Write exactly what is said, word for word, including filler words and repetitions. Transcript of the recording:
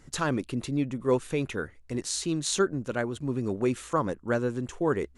time it continued to grow fainter, and it seemed certain that I was moving away from it rather than toward it.